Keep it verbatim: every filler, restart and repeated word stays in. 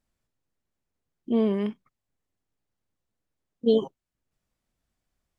อืมมี